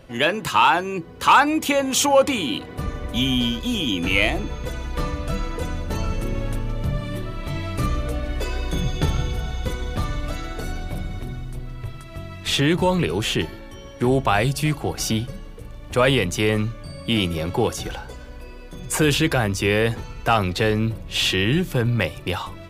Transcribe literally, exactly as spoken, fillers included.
人谈谈天说地已一年。时光流逝，如白驹过隙，转眼间一年过去了。此时感觉当真十分美妙。